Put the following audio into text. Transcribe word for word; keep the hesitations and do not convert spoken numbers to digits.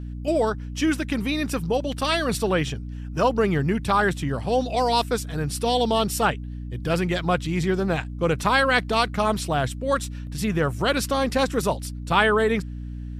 Or choose the convenience of mobile tire installation. They'll bring your new tires to your home or office and install them on site. It doesn't get much easier than that. Go to TireRack.com slash sports to see their Vredestein test results, tire ratings,